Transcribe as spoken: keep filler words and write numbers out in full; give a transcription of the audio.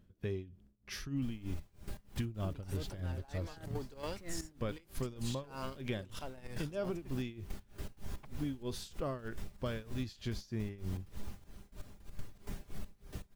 they truly do not understand the customer. But for the mo again, inevitably, we will start by at least just seeing